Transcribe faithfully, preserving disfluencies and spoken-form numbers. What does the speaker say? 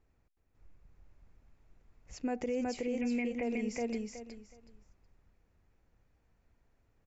смотреть, смотреть фильм «Менталист».